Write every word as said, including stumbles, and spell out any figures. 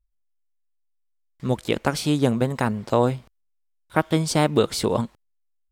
Một chiếc taxi dừng bên cạnh tôi. Khách trên xe bước xuống.